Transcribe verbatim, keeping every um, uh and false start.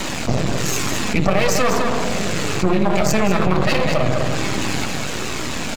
Y para eso tuvimos que hacer una puerta extra.